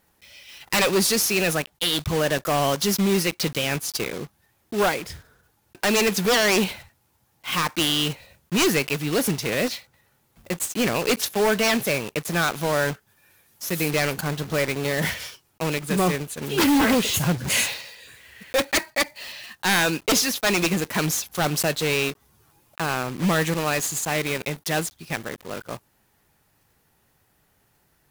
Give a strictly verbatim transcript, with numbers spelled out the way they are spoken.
And it was just seen as, like, apolitical, just music to dance to. Right. I mean, it's very happy music if you listen to it. It's, you know, it's for dancing. It's not for sitting down and contemplating your own existence. Mo- and emotions. um, it's just funny because it comes from such a um, marginalized society, and it does become very political.